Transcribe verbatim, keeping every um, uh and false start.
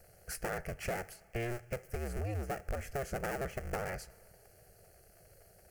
stack of chips, and it's these wins that push their survivorship bonus.